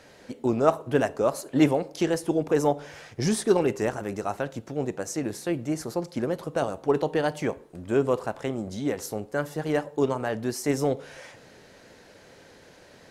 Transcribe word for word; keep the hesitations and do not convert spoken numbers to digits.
Au nord de la Corse, les vents qui resteront présents jusque dans les terres avec des rafales qui pourront dépasser le seuil des soixante kilomètres par heure. Pour les températures de votre après-midi, elles sont inférieures au normal de saison.